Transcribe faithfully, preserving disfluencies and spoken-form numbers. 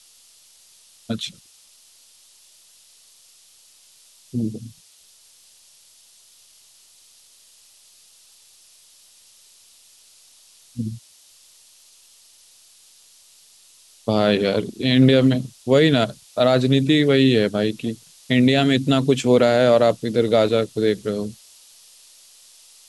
अच्छा। हम्म। हम्म। भाई यार इंडिया में वही ना, राजनीति वही है भाई कि इंडिया में इतना कुछ हो रहा है और आप इधर गाजा को देख रहे हो।